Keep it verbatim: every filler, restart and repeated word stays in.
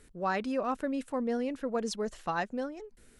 Why do you offer me four million dollars for what is worth five million dollars?